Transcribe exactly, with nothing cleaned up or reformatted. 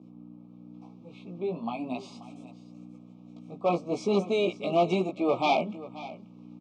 This should be minus, because this is the energy that you had.